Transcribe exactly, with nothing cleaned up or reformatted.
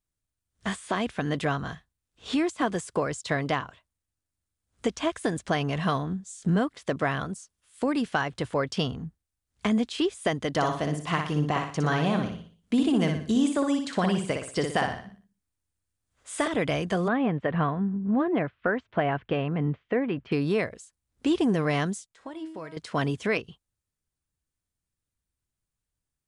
Aside from the drama, here's how the scores turned out. The Texans playing at home smoked the Browns forty-five to fourteen, and the Chiefs sent the Dolphins, Dolphins packing back to Miami, beating them easily twenty-six to seven. Saturday, the Lions at home won their first playoff game in thirty-two years, beating the Rams twenty-four to twenty-three.